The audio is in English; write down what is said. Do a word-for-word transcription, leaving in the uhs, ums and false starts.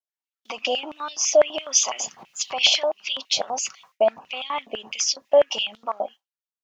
The game also uses special features when paired with the Super Game Boy.